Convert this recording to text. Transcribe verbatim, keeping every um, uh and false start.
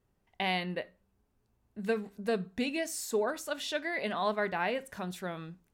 And the the biggest source of sugar in all of our diets comes from